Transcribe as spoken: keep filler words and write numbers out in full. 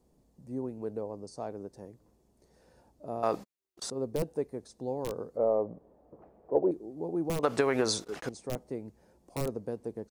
viewing window on the side of the tank. Uh, so the Benthic Explorer, uh, what we what we wound up doing is constructing part of the Benthic